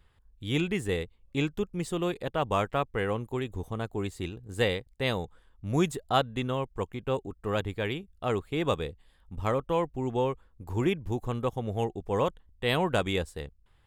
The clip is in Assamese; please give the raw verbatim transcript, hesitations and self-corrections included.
য়িল্ডিজে ইলটুটমিছলৈ এটা বাৰ্তা প্ৰেৰণ কৰি ঘোষণা কৰিছিল যে তেওঁ মুইজ্জ আদ-দ্বীনৰ প্ৰকৃত উত্তৰাধিকাৰী আৰু সেইবাবে ভাৰতৰ পূৰ্বৰ ঘুৰিদ ভূখণ্ডসমূহৰ ওপৰত তেওঁৰ দাবী আছে।